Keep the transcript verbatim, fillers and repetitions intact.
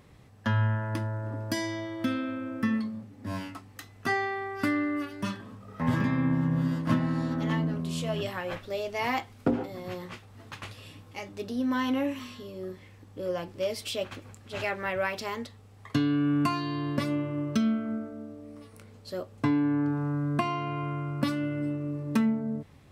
Show you how you play that. Uh, at the D minor, you do like this. Check check out my right hand. So